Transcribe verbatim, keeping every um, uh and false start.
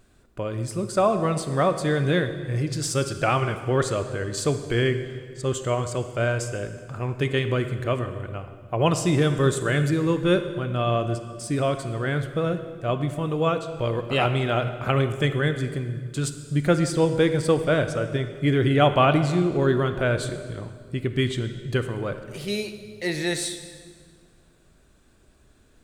But he's looked solid running some routes here and there. And he's just such a dominant force out there. He's so big, so strong, so fast that I don't think anybody can cover him right now. I want to see him versus Ramsey a little bit when uh, the Seahawks and the Rams play. That'll be fun to watch. But yeah. I mean, I, I don't even think Ramsey can, just because he's so big and so fast. I think either he outbodies you or he runs past you. You know, he can beat you in a different way. He is just